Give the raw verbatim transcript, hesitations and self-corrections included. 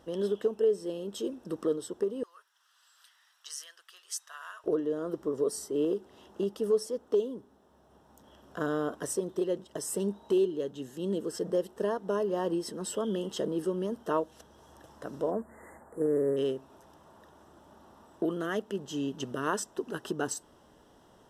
menos do que um presente do plano superior, dizendo que ele está olhando por você e que você tem a, a, centelha, a centelha divina e você deve trabalhar isso na sua mente, a nível mental, tá bom? É, o naipe de, de basto, aqui basto,